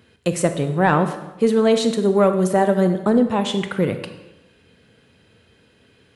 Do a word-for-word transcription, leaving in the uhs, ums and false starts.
Excepting Ralph, his relation to the world was that of an unimpassioned critic.